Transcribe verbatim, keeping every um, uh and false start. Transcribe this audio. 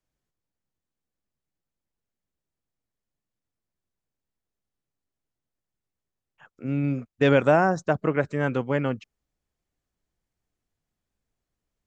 Mm, ¿de verdad estás procrastinando? Bueno,